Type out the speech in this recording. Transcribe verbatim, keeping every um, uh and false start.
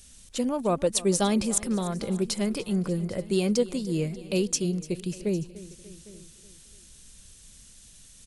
General Roberts resigned his command and returned to England at the end of the year eighteen fifty-three.